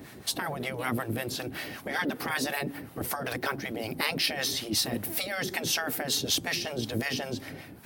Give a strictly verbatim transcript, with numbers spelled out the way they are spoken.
Start with you, Reverend Vincent. We heard the president refer to the country being anxious. He said fears can surface, suspicions, divisions.